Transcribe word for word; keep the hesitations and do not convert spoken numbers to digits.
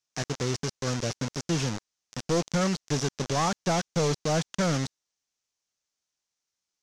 as a basis for investment decision. For full terms, visit theblock dot co slash terms